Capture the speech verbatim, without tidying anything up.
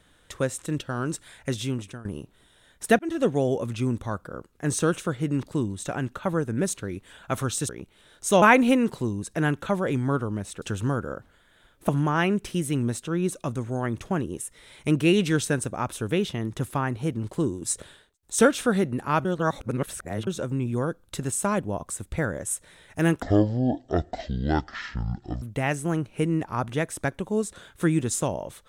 twists and turns as June's journey. Step into the role of June Parker and search for hidden clues to uncover the mystery of her sister. So find hidden clues and uncover a murder mystery's murder. Find mind-teasing mysteries of the Roaring Twenties. Engage your sense of observation to find hidden clues. Search for hidden objects of New York to the sidewalks of Paris, and uncover a collection of dazzling hidden object spectacles for you to solve.